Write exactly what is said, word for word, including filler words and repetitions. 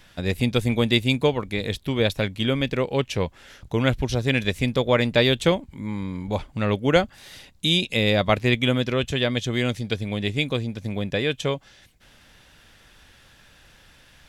de ciento cincuenta y cinco, porque estuve hasta el kilómetro ocho con unas pulsaciones de ciento cuarenta y ocho, mmm, buah, una locura, y eh, a partir del kilómetro ocho ya me subieron ciento cincuenta y cinco, ciento cincuenta y ocho.